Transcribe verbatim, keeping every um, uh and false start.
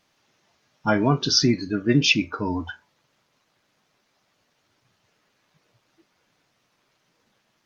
I want to see the Da Vinci Code.